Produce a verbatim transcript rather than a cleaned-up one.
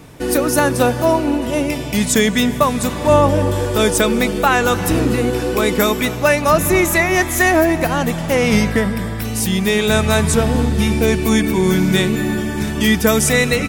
早散在空氣，如隨便放逐過去，來尋覓快樂天地，為求別為我施捨一些虛假的希冀，是你兩眼早已去背叛你，如投射你。